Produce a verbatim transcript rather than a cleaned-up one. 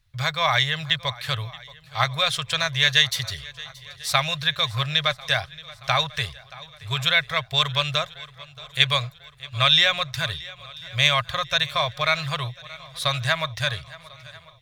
ବିଭାଗ ଆଇଏମ୍ଡି ପକ୍ଷରୁ ଆଗୁଆ ସୂଚନା ଦିଆଯାଇଛି ଯେ ସାମୁଦ୍ରିକ ଘୂର୍ଣ୍ଣିବାତ୍ୟା ତାଉତେ ଗୁଜରାଟର ପୋରବନ୍ଦର ଏବଂ ନଲିଆ ମଧ୍ୟରେ ମେ ଅଠର ତାରିଖ ଅପରାହ୍ନରୁ ସନ୍ଧ୍ୟା ମଧ୍ୟରେ